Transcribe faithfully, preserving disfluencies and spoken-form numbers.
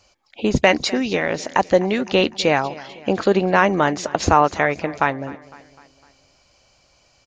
He spent two years at the Newgate Jail, including nine months of solitary confinement.